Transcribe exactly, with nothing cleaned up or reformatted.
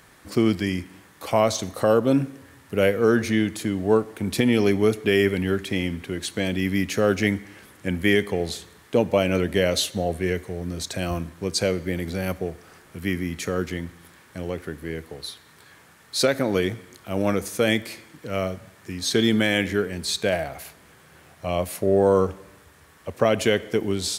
include the cost of carbon, but I urge you to work continually with Dave and your team to expand E V charging and vehicles. Don't buy another gas small vehicle in this town. Let's have it be an example of E V charging and electric vehicles. Secondly, I want to thank uh, the city manager and staff uh, for a project that was